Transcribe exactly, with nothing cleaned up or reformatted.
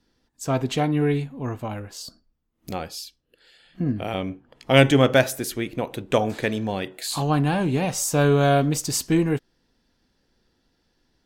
It's either January or a virus. Nice. Hmm. Um, I'm going to do my best this week not to donk any mics. Oh, I know, yes. So, uh, Mister Spooner...